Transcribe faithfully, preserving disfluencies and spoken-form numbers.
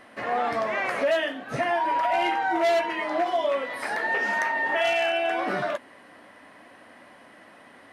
Then ten, eight Grammy Awards.